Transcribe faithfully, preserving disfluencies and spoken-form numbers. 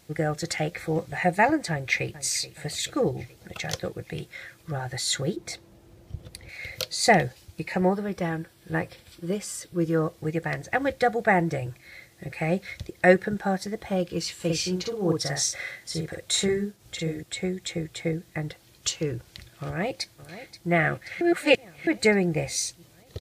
girl to take for her Valentine treats for school, which I thought would be rather sweet. So you come all the way down like this with your with your bands, and we're double banding. Okay, the open part of the peg is facing towards us, so you put two, two, two, two, two, and two. All right. All right. Now, if we're doing this